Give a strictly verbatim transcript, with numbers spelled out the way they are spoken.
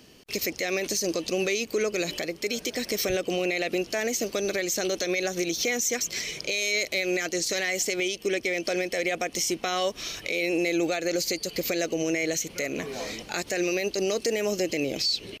Que efectivamente se encontró un vehículo con las características que fue en la comuna de La Pintana y se encuentran realizando también las diligencias eh, en atención a ese vehículo que eventualmente habría participado en el lugar de los hechos que fue en la comuna de La Cisterna. Hasta el momento no tenemos detenidos.